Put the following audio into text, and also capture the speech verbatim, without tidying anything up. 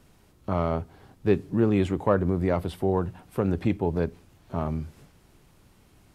uh, that really is required to move the office forward from the people that um,